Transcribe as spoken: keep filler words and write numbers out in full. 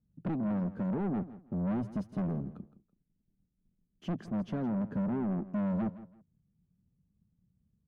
Прыгнула корова вместе с теленком. Чик сначала на корову и ее